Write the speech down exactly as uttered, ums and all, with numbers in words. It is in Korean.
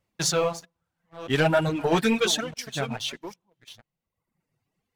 그래서 일어나는 모든 것을 주장하시고